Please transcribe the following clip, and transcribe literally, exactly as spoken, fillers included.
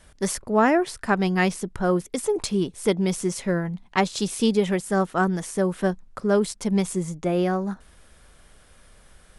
"The squire's coming, I suppose, isn't he?" said Missus Hearn, as she seated herself on the sofa close to Missus Dale.